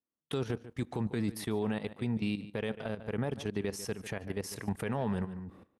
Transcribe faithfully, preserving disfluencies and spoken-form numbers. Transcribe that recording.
torre più competizione e quindi per, eh, per emergere devi essere, cioè, devi essere un fenomeno.